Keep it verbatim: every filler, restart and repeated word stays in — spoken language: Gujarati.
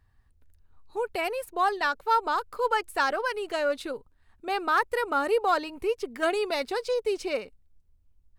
હું ટેનિસ બોલ નાખવામાં ખૂબ જ સારો બની ગયો છું. મેં માત્ર મારી બોલિંગથી જ ઘણી મેચો જીતી છે.